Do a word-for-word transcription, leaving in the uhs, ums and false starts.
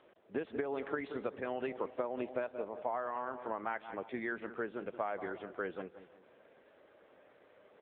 This bill increases the penalty for felony theft of a firearm from a maximum of two years in prison to five years in prison.